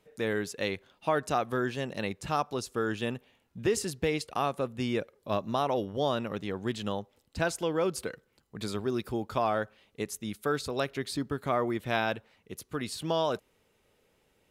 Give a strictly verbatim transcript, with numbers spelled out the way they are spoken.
There's a hardtop version and a topless version. This is based off of the uh, Model one, or the original Tesla Roadster, which is a really cool car. It's the first electric supercar we've had. It's pretty small.